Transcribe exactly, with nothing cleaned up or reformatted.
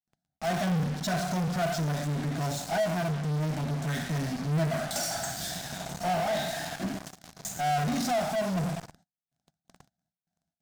I can just congratulate you because I haven't been able to break them, never. Alright, uh, these are from